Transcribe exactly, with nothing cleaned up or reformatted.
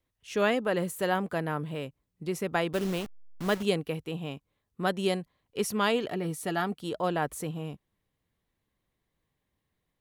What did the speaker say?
शुऐब अलैहिस्सलाम का नाम है जिसे बाइबल में मदयन कहते हैं मदयन इस्माईल अलैहिस्सलाम की औलाद से हैं।